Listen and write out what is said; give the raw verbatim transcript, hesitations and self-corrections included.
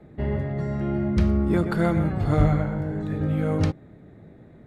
You'll come apart and you'll